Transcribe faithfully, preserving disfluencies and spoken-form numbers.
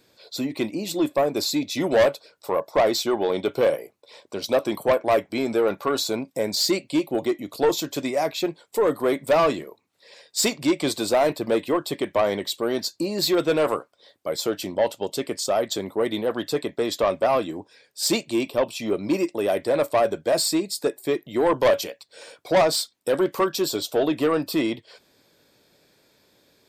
so you can easily find the seats you want for a price you're willing to pay. There's nothing quite like being there in person, and SeatGeek will get you closer to the action for a great value. SeatGeek is designed to make your ticket buying experience easier than ever. By searching multiple ticket sites and grading every ticket based on value, SeatGeek helps you immediately identify the best seats that fit your budget. Plus, every purchase is fully guaranteed,